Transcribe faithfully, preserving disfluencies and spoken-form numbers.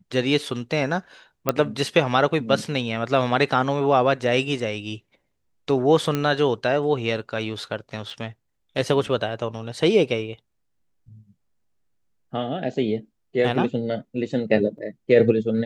जरिए सुनते हैं ना, मतलब जिस पे हमारा कोई हम्म, बस नहीं है, मतलब हमारे कानों में वो आवाज जाएगी जाएगी, तो वो सुनना जो होता है वो हेयर का यूज करते हैं उसमें। ऐसा कुछ बताया था उन्होंने, सही है क्या ये? हाँ हाँ ऐसा ही है। है ना? केयरफुली सुनना लिसन कहलाता है, केयरफुली सुनने